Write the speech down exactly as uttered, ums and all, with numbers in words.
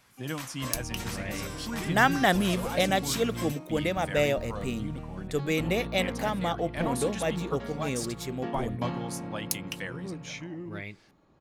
They don't seem as interesting as a Nam Namib en achiel kuom kuonde mabeyo e piny. To bende en kama opondo ma ji ok ong'eyo weche mopondo. Right.